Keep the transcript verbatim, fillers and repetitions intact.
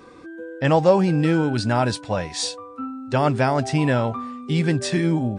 And although he knew it was not his place, Don Valentino, even to